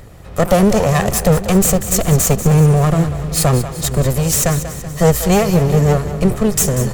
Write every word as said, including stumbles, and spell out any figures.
Hvordan det er at stå ansigt til ansigt med en morder, som, skulle det vise sig, havde flere hemmeligheder end politiet.